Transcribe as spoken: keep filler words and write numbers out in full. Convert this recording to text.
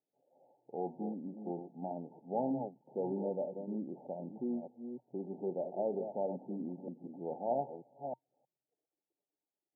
or B equals minus one. So we know that M is sine t, so we can say that either sine t is equal to a half,